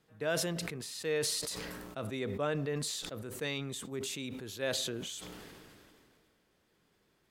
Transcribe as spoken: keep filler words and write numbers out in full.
doesn't consist of the abundance of the things which he possesses.